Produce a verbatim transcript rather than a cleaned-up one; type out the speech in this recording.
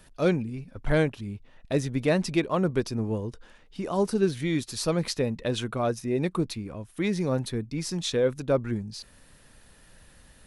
Only, apparently, as he began to get on a bit in the world, he altered his views to some extent as regards the iniquity of freezing onto a decent share of the doubloons.